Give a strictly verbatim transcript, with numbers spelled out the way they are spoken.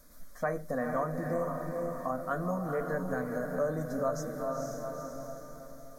Tritheledontidae are unknown later than the early Jurassic.